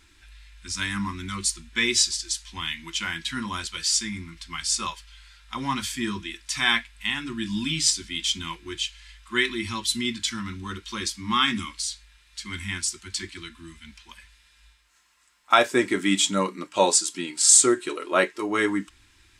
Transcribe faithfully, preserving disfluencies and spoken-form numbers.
as I am on the notes the bassist is playing, which I internalize by singing them to myself. I want to feel the attack and the release of each note, which greatly helps me determine where to place my notes to enhance the particular groove in play. I think of each note in the pulse as being circular, like the way we